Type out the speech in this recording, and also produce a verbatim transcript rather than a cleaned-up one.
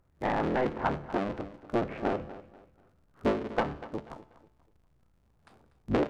ngày hôm nay tham dự cơ sở phương tâm tu học biết